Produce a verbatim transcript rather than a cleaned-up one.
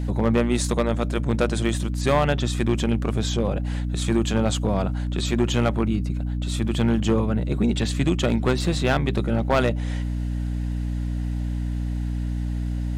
Come abbiamo visto quando abbiamo fatto le puntate sull'istruzione, c'è sfiducia nel professore, c'è sfiducia nella scuola, c'è sfiducia nella politica, c'è sfiducia nel giovane, e quindi c'è sfiducia in qualsiasi ambito nella quale